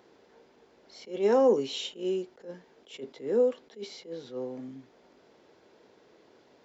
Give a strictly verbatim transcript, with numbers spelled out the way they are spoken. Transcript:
сериал ищейка четвертый сезон